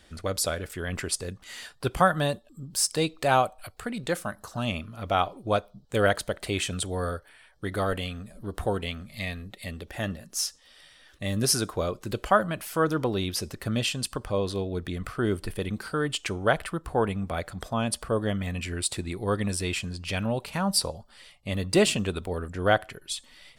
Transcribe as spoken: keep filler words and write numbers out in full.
website if you're interested. The department staked out a pretty different claim about what their expectations were regarding reporting and independence. And this is a quote: "The department further believes that the Commission's proposal would be improved if it encouraged direct reporting by compliance program managers to the organization's general counsel in addition to the board of directors.